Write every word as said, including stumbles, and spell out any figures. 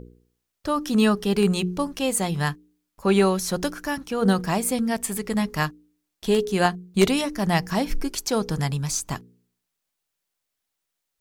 当期における日本経済は、雇用・所得環境の改善が続く中、景気は緩やかな回復基調となりました。